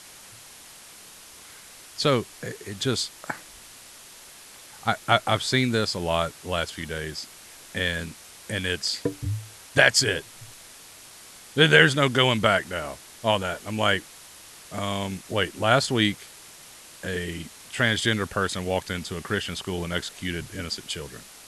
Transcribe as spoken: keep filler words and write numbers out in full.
So it just, I, I I've seen this a lot the last few days, and and it's, that's it. There's no going back now. All that. I'm like, um, wait, last week, a transgender person walked into a Christian school and executed innocent children.